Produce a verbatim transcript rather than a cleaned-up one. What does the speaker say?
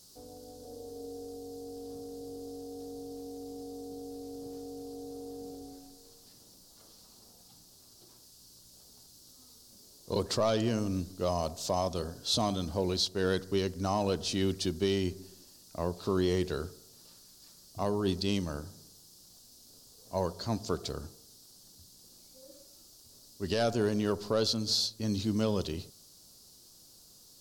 O triune God, Father, Son, and Holy Spirit, we acknowledge you to be our Creator, our Redeemer, our Comforter. We gather in your presence in humility,